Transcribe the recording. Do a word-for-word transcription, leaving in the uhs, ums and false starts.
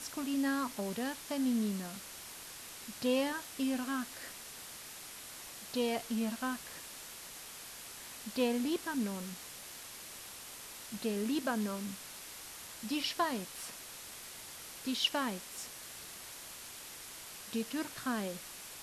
maskuliner oder femininer. Der Irak, der Irak, der Libanon, der Libanon, die Schweiz, die Schweiz, die Türkei,